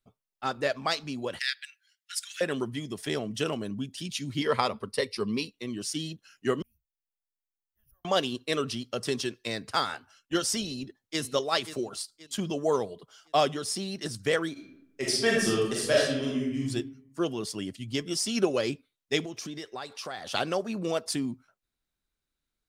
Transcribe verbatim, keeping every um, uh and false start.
uh, that might be what happened. Let's go ahead and review the film. Gentlemen, we teach you here how to protect your meat and your seed, your money, energy, attention, and time. Your seed is the life force to the world. Uh, your seed is very expensive, especially when you use it frivolously. If you give your seed away, they will treat it like trash. I know we want to